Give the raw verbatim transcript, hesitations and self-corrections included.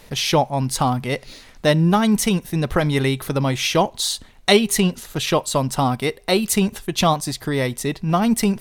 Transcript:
a shot on target. They're nineteenth in the Premier League for the most shots, eighteenth for shots on target, eighteenth for chances created, nineteenth